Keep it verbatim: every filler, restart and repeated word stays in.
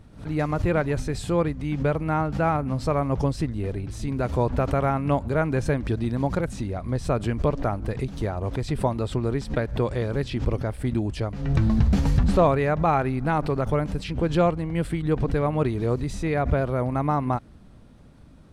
A Matera gli assessori di Bernalda non saranno consiglieri. Il sindaco Tataranno, grande esempio di democrazia, messaggio importante e chiaro che si fonda sul rispetto e reciproca fiducia. Storia: a Bari, nato da quarantacinque giorni, mio figlio poteva morire. Odissea per una mamma